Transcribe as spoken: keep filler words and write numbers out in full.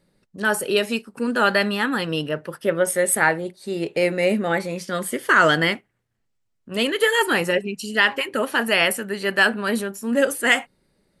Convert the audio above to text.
Nossa, e eu fico com dó da minha mãe, amiga, porque você sabe que eu e meu irmão a gente não se fala, né? Nem no Dia das Mães. A gente já tentou fazer essa do Dia das Mães juntos, não deu certo.